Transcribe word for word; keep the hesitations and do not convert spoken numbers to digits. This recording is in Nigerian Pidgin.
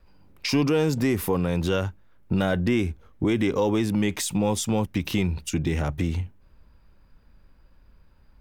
Children's Day for Naija na day wey dey always make small small pikin to dey happy.